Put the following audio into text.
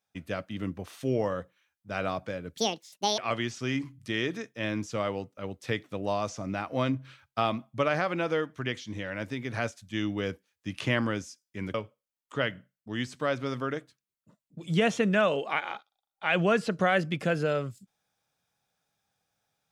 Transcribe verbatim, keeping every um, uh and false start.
Depp even before that op-ed appeared. They obviously did, and so I will I will take the loss on that one. Um, but I have another prediction here, and I think it has to do with the cameras in the. Oh, Craig, were you surprised by the verdict? Yes and no. I I was surprised because of